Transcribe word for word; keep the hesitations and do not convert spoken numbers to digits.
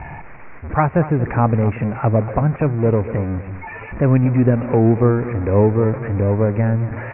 Process is a combination of a bunch of little things that when you do them over and over and over again,